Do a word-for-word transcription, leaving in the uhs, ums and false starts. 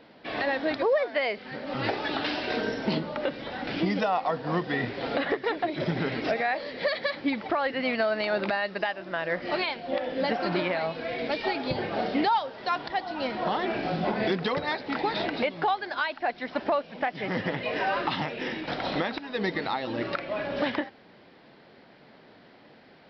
And I play guitar. Who is this? He's uh, our groupie. Okay. He probably doesn't even know the name of the band, but that doesn't matter. Okay. Let's Just a detail. Let's play again. No, stop touching it. Fine. Then don't ask me questions. It's called an eye touch. You're supposed to touch it. Imagine if they make an eye lick.